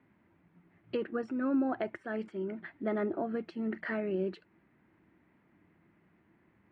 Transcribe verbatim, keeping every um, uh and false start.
It was no more exciting than an overtuned carriage